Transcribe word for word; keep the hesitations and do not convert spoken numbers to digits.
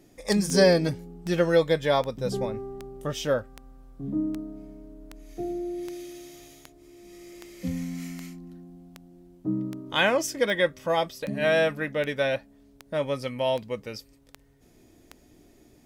And Zen did a real good job with this one, for sure. I also gotta give props to everybody that, that was involved with this.